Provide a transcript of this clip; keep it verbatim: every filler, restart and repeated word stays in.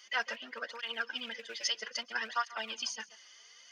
teatud inkubatoori hinnaga inimesed suisa seitse protsenti vähem saasteaineid sisse.